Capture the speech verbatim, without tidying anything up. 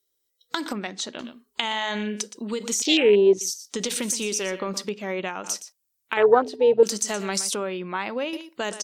unconventional. And with the series, the different series that are going to be carried out, I want to be able to tell my story my way, but